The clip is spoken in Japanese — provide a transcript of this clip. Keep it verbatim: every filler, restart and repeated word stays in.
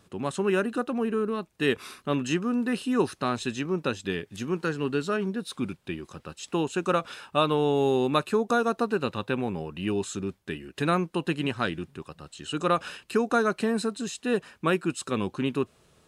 と、まあ、そのやり方もいろいろあって、あの自分で費用を負担して自分たちで自分たちのデザインで作るっていう形と、それからあの、まあ、教会が建てた建物を利用するっていうテナント的に入るっていう形、それから教会が建設して、まあ、いくつかの国と